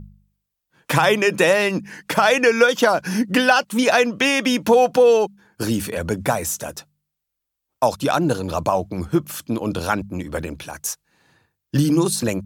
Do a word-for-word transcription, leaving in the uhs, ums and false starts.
»Keine Dellen, keine Löcher, glatt wie ein Babypopo«, rief er begeistert. Auch die anderen Rabauken hüpften und rannten über den Platz. Linus lenkte